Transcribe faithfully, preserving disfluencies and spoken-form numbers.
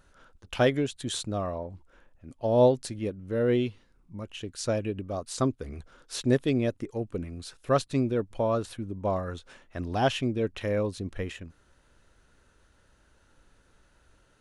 the tigers to snarl, and all to get very much excited about something, sniffing at the openings, thrusting their paws through the bars, and lashing their tails impatient.